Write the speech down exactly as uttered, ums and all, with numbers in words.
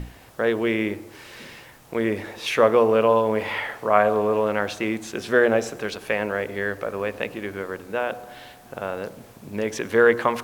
right? We we struggle a little and we writhe a little in our seats. It's very nice that there's a fan right here, by the way. Thank you to whoever did that. Uh, that makes it very comfortable.